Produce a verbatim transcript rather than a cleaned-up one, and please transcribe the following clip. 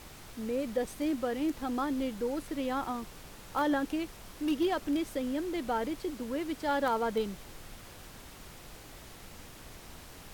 में दसें ब'रें थमां निर्दोस रेहा आं, हालां-के मिगी अपने संयम दे बारे च दुए विचार आवा दे न।